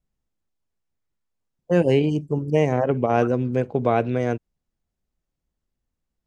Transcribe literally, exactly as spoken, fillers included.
अरे भाई तुमने यार बाद, अब मेरे को बाद में याद